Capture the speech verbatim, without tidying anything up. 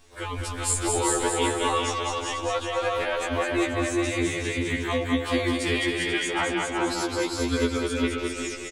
Come to the store with me, watch my cat, my name is Easy. You call me Q T because I'm so sweet.